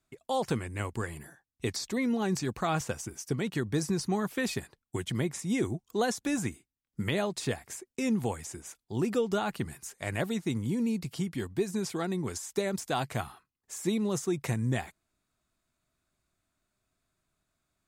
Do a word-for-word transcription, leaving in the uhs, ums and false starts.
The ultimate no-brainer. It streamlines your processes to make your business more efficient, which makes you less busy. Mail checks, invoices, legal documents, and everything you need to keep your business running with Stamps dot com. Seamlessly connect.